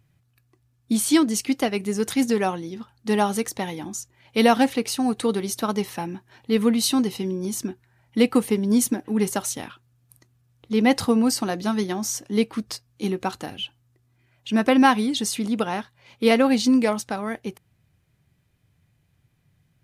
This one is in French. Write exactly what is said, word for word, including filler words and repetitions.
Ici, on discute avec des autrices de leurs livres, de leurs expériences et leurs réflexions autour de l'histoire des femmes, l'évolution des féminismes, l'écoféminisme ou les sorcières. Les maîtres mots sont la bienveillance, l'écoute et le partage. Je m'appelle Marie, je suis libraire et à l'origine Girls Power est